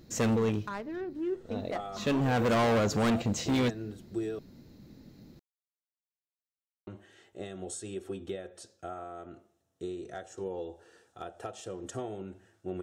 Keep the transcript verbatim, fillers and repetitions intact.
assembly. Either of you think uh, that shouldn't have it all as one continuous. We'll and we'll see if we get um, a actual uh, touchstone tone when we